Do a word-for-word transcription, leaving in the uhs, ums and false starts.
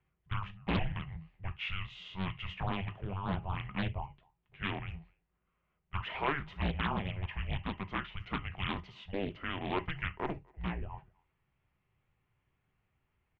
There's Belden, which is uh, just around the corner over in Elbert County. There's Hyattsville, Maryland, which we looked up. It's actually technically, it's a small town. I think it, I don't know.